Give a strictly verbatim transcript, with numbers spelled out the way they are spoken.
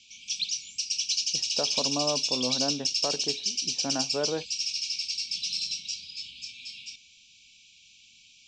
Está formado por los grandes parques y zonas verdes